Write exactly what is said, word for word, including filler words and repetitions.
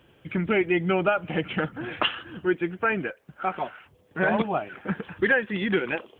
You completely ignored that picture, which explained it. Fuck off. Go away. We don't see you doing it.